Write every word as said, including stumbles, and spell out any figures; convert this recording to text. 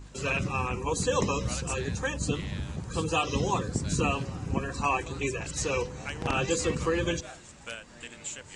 That on most sailboats, uh, your transom comes out of the water. So I'm wondering how I can do that. So uh, just some creative.